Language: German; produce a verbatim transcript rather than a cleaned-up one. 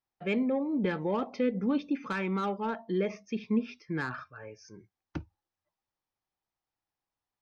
Die Verwendung der Worte durch die Freimaurer lässt sich nicht nachweisen.